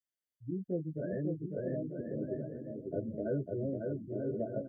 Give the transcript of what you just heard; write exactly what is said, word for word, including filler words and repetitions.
Super, super, super, super, super, super, super, super, super, super,